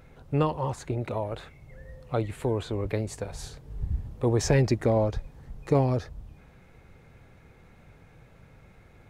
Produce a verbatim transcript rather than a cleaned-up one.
not asking God, are you for us or against us? But we're saying to God, God,